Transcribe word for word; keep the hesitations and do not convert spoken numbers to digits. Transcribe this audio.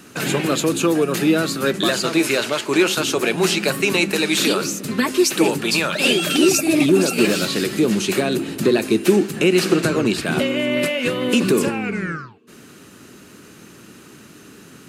Son las ocho, buenos días. Repasamos las noticias más curiosas sobre música, cine y televisión. Tu opinión. Y una cuidada selección musical de la que tú eres protagonista. ¿Y tú?